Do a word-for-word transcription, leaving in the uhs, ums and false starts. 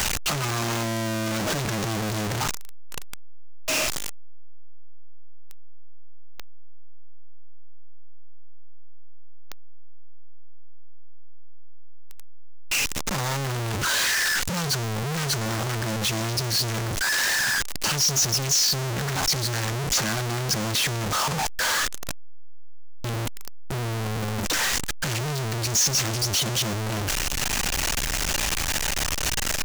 就是他是直接吃的，就是想要能怎么胸口，嗯嗯，感觉那种东西吃起来就是甜甜的。